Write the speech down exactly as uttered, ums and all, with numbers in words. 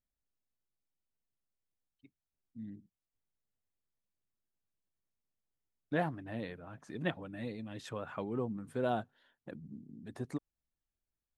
مم. لا يا عم، نهائي بالعكس يا ابني، هو نهائي معلش، هو حولهم من فرقه بتطلع